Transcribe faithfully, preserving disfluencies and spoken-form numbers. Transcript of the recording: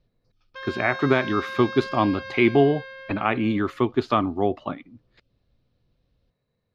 Because after that, you're focused on the table, and that is you're focused on role-playing.